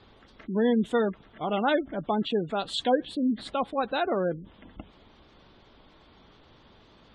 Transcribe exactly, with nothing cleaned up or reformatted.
room for, I don't know, a bunch of uh, scopes and stuff like that, or a